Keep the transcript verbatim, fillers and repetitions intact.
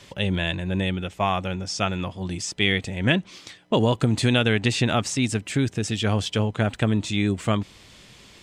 Amen. In the name of the Father, and the Son, and the Holy Spirit. Amen. Well, welcome to another edition of Seeds of Truth. This is your host, Joel Kraft, coming to you from